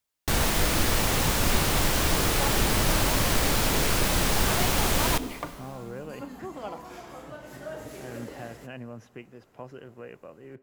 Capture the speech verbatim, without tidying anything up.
Oh, really? And uh, can anyone speak this positively about you?